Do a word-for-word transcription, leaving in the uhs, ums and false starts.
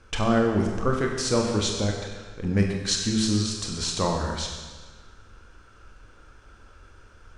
tire with perfect self-respect, and make excuses to the stars.